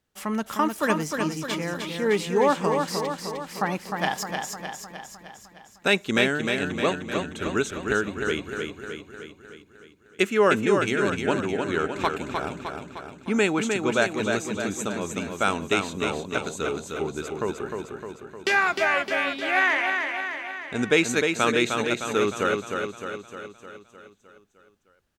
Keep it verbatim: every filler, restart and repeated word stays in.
From the comfort of his easy chair, here is your host, Frank Vasquez. Thank you, Mary, and welcome to Risk Parity Radio. If you are new here and wonder what we are talking about, you may wish to go back and listen to some of the foundational episodes for this program. Yeah, baby, yeah! And the basic foundational episodes are